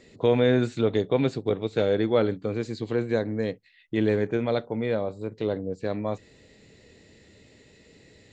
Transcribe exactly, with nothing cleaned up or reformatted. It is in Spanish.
Comes lo que comes, su cuerpo se va a ver igual. Entonces, si sufres de acné y le metes mala comida, vas a hacer que el acné sea más